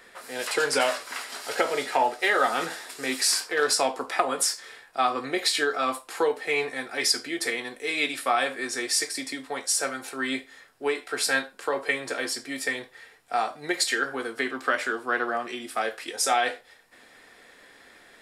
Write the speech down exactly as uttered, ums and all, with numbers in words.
And it turns out a company called Aeron makes aerosol propellants of a mixture of propane and isobutane, and A eighty-five is a sixty-two point seven three weight percent propane to isobutane uh, mixture with a vapor pressure of right around eighty-five P S I.